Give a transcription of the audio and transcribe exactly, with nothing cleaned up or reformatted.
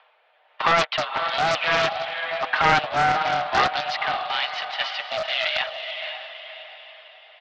Puerto Madre, Conwell, Watkins Combined Statistical Area.